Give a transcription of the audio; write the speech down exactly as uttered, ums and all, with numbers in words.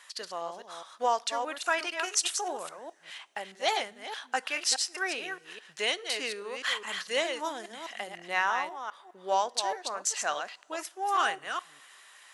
of all, Walter would fight against four, and then against three, then two, and then one, and now Walter wants help with one.